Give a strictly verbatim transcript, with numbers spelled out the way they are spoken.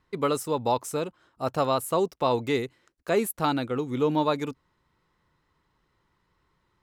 ಬಳಸುವ ಬಾಕ್ಸರ್ ಅಥವಾ ಸೌತ್ಪಾವ್ಗೆ ಕೈ ಸ್ಥಾನಗಳು ವಿಲೋಮವಾಗಿರುತ್ತವೆ.